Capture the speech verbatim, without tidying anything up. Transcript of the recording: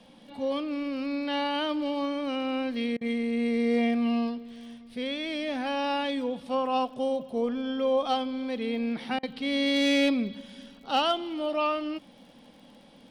كنا منذرين فيها يفرق كل أمر حكيم أمرا